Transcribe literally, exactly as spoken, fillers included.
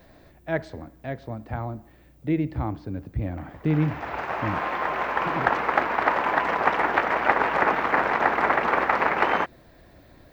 Excellent, excellent talent. Dee Dee Thompson at the piano. Dee Dee.